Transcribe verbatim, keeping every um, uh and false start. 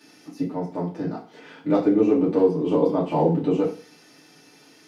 Konstantyna. Dlatego, żeby to, że oznaczałoby to, że